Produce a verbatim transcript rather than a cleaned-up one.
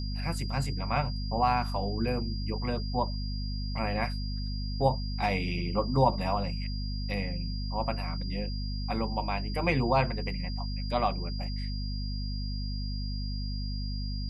ห้าสิบห้าสิบแล้วมั้งเพราะว่าเขาเริ่มยกเลิกพวกอะไรนะพวกไอ้รถร่วมแล้วอะไรเงี้ยเออเพราะว่าปัญหามันเยอะอารมณ์ประมาณนี้ก็ไม่รู้ว่ามันจะเป็นยังไงต่อไปก็รอดูกันไป